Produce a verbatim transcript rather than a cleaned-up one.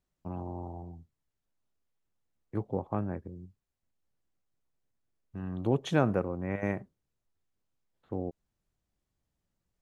あー、よくわかんないけどね。うん、どっちなんだろうね。そう。